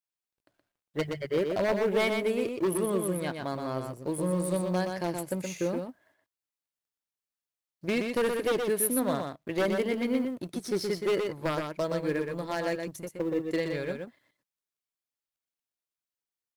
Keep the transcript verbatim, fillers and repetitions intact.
Rendeleyip ama bu rendeyi uzun uzun yapman lazım. Uzun uzundan kastım şu. Büyük tarafı da yapıyorsun ama rendelemenin iki çeşidi var bana göre. Bunu hala kimseye kabul ettiremiyorum.